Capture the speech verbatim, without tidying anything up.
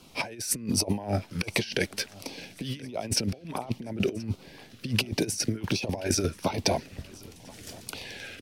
heißen Sommer weggesteckt? Wie gehen die einzelnen Baumarten damit um? Wie geht es möglicherweise weiter?